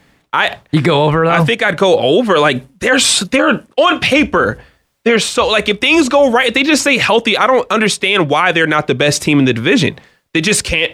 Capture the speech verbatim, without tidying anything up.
I you go over though? I think I'd go over. Like there's they're on paper. They're so like if things go right, if they just stay healthy, I don't understand why they're not the best team in the division. They just can't